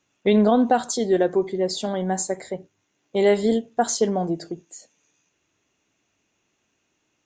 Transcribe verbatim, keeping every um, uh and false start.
Une grande partie de la population est massacrée, et la ville partiellement détruite.